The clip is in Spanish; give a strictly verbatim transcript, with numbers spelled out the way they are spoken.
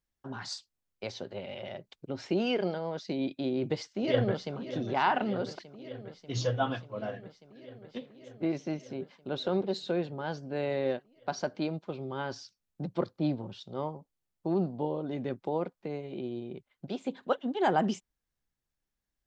más eso de lucirnos y, y vestirnos y maquillarnos. Y se da mejor además. Sí, sí, sí. Los hombres sois más de pasatiempos más deportivos, ¿no? Fútbol y deporte y bici. Bueno, mira, la